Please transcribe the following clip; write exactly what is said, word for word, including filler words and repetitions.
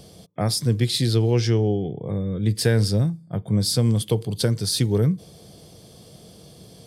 аз не бих си заложил а, лиценза, ако не съм на сто процента сигурен,